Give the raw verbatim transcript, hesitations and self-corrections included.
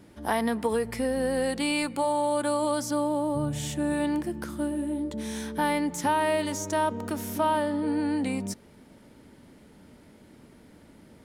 Eine Brücke, die Bodo so schön gekrönt. Ein Teil ist abgefallen, die